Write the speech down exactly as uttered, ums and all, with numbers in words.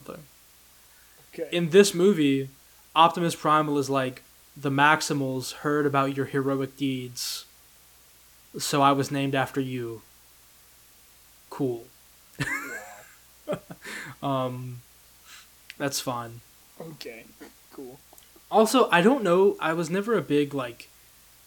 Okay. In this movie, Optimus Primal is like, the Maximals heard about your heroic deeds, so I was named after you. Cool. Wow. um, that's fun. Okay, cool. Also, I don't know, I was never a big, like,